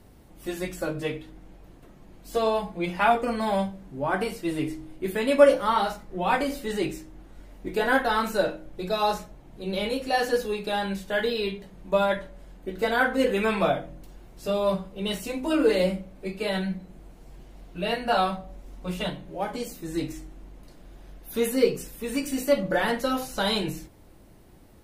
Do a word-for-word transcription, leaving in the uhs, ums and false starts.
physics subject. So we have to know what is physics. If anybody asks what is physics, you cannot answer, because in any classes we can study it, but it cannot be remembered. So in a simple way we can learn the question, what is physics? Physics. Physics is a branch of science